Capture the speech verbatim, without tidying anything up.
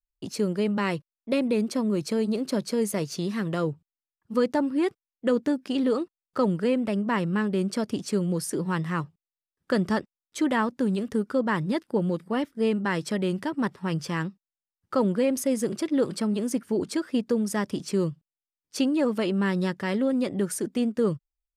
thị trường game bài, đem đến cho người chơi những trò chơi giải trí hàng đầu. Với tâm huyết, đầu tư kỹ lưỡng, cổng game đánh bài mang đến cho thị trường một sự hoàn hảo. Cẩn thận, chu đáo từ những thứ cơ bản nhất của một web game bài cho đến các mặt hoành tráng. Cổng game xây dựng chất lượng trong những dịch vụ trước khi tung ra thị trường. Chính nhờ vậy mà nhà cái luôn nhận được sự tin tưởng,